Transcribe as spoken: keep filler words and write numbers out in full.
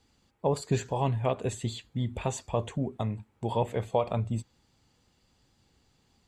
Ausgesprochen hört es sich wie Passepartout an, worauf er fortan dies